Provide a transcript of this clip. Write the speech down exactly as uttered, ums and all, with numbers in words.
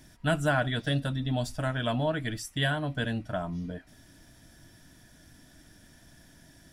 Nazario tenta di dimostrare l'amore cristiano per entrambe.